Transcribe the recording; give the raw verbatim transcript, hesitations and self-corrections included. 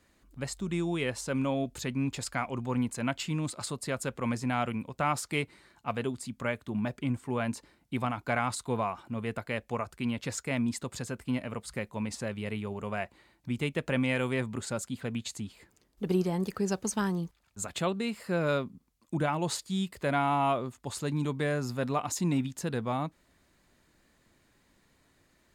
Ve studiu je se mnou přední česká odbornice na Čínu z Asociace pro mezinárodní otázky a vedoucí projektu Map Influence Ivana Karásková, nově také poradkyně české místopředsedkyně Evropské komise Věry Jourové. Vítejte premiérově v bruselských Lebíčcích. Dobrý den, děkuji za pozvání. Začal bych událostí, která v poslední době zvedla asi nejvíce debat.